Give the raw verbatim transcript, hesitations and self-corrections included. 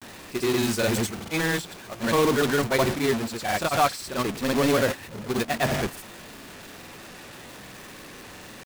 His, uh, his retainers are total burger, white beard, and this guy sucks, don't need to go anywhere, with an epic